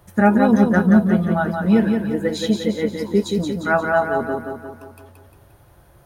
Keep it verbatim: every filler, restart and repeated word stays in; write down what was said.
Страна уже давно принимает меры для защиты и обеспечения права на воду.